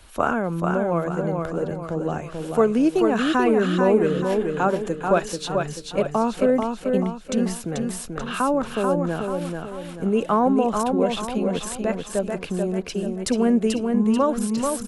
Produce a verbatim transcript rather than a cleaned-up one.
far, far more than in political life. For leaving a higher motive out of the question, it offered inducements powerful enough in the almost worshipping respect of the community to win the most